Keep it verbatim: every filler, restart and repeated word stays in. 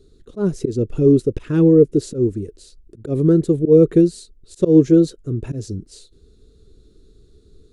Classes opposed the power of the Soviets, the government of workers, soldiers and peasants.